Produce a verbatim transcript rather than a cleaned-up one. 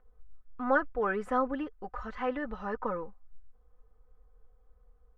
মই পৰি যাওঁ বুলি ওখ ঠাইলৈ ভয় কৰোঁ।